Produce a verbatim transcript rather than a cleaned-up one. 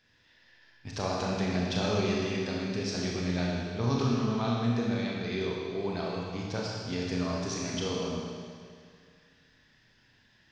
Está bastante enganchado y él directamente salió con el álbum. Los otros normalmente me habían pedido una o dos pistas y este no, este se enganchó con